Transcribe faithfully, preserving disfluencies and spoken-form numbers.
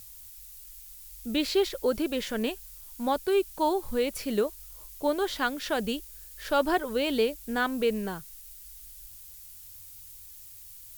বিশেষ অধিবেশনে মতৈক্যও হয়েছিল কোনও সাংসদই সভার ওয়েলে নামবেন না